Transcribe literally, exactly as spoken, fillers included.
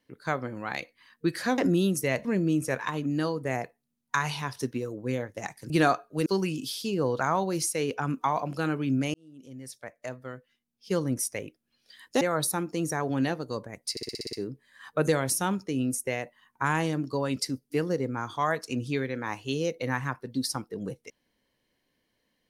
Recovering, right? Recovery means that, recovery means that I know that I have to be aware of that. You know, when fully healed, I always say I'm, I'm going to remain in this forever healing state. There are some things I will never go back to, but there are some things that I am going to feel it in my heart and hear it in my head, and I have to do something with it.